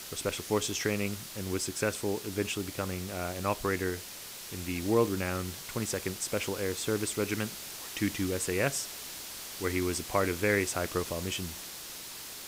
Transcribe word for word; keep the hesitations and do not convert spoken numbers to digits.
for Special Forces training, and was successful, eventually becoming uh, an operator in the world-renowned twenty-second Special Air Service Regiment, or twenty-two S A S, where he was a part of various high-profile missions.